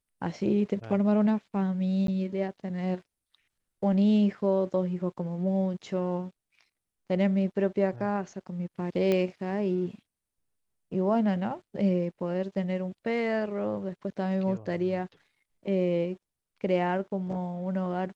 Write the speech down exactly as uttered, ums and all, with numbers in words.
Así te Claro. formar una familia, tener un hijo, dos hijos como mucho, tener mi propia Claro. casa con mi pareja y, y bueno, ¿no? Eh, poder tener un perro. Después también me Qué gustaría bonito. eh, crear como un hogar